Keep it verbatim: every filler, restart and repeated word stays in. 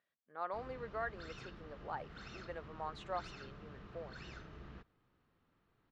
not only regarding the taking of life, even of a monstrosity in human form.